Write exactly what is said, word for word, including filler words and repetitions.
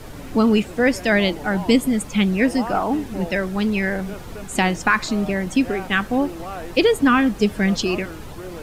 When we first started our business ten years ago with our one year satisfaction guarantee, for example, it is not a differentiator.